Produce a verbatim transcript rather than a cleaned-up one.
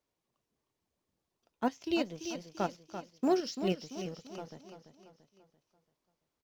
А следующая сказка сможешь следующую рассказать?